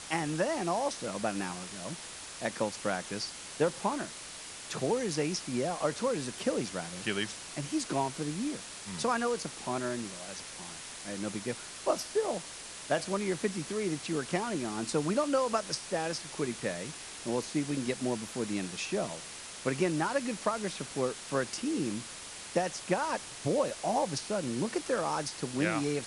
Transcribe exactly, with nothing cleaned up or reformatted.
And then also, about an hour ago, at Colts practice, their punter tore his A C L, or tore his Achilles, rather. Achilles. And he's gone for the year. Mm. So I know it's a punter, and you go, that's a punter. Right? No big deal. But still, that's one of your fifty-three that you were counting on. So we don't know about the status of Kwity Paye, and we'll see if we can get more before the end of the show. But again, not a good progress report for a team that's got, boy, all of a sudden, look at their odds to win yeah. the A F